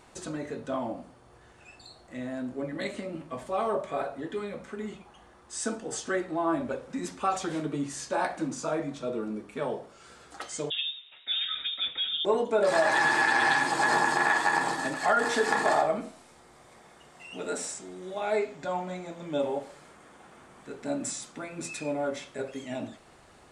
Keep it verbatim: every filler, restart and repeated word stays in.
to make a dome. And when you're making a flower pot, you're doing a pretty simple straight line, but these pots are going to be stacked inside each other in the kiln. So a little bit of a, an arch at the bottom with a slight doming in the middle that then springs to an arch at the end.